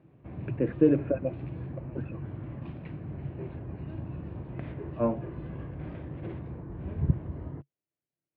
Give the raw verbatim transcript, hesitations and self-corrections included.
بتختلف فعلا كل شخص. اه